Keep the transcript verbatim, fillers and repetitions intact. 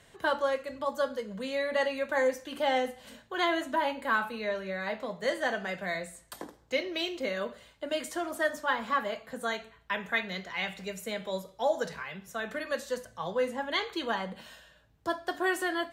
public and pulled something weird out of your purse, because when I was buying coffee earlier, I pulled this out of my purse. Didn't mean to. It makes total sense why I have it, because like I'm pregnant, I have to give samples all the time, so I pretty much just always have an empty one. But the person at